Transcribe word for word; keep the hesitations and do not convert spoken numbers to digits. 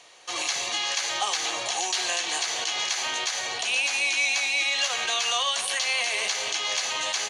Awukhulana ilondoloze